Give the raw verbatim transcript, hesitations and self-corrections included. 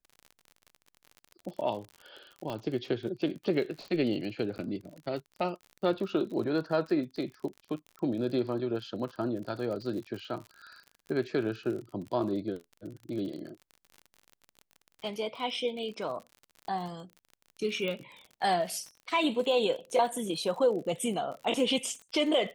哇哇，这个确实，这个这个这个演员确实很厉害。他他他就是我觉得他最最出出出名的地方就是什么场景他都要自己去上，这个确实是很棒的一个一个演员。感觉他是那种，呃，就是呃，他一部电影就要自己学会五个技能，而且是真的